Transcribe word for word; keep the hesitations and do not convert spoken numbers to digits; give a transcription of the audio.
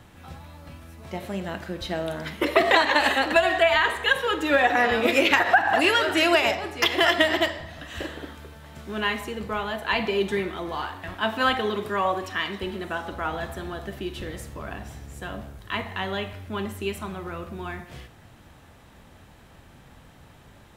Definitely not Coachella. But if they ask us, we'll do it, honey. Yeah, we will we'll do, do it. it. We'll do it. When I see the bralettes, I daydream a lot. I feel like a little girl all the time thinking about the bralettes and what the future is for us. So I, I like want to see us on the road more.